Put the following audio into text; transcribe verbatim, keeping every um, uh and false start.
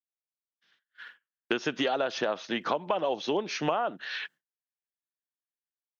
Das sind die Allerschärfsten. Wie kommt man auf so 'n Schmarrn?